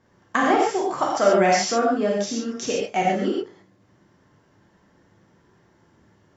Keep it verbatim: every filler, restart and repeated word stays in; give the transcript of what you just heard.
Are there food courts or restaurants near Kim Keat Avenue?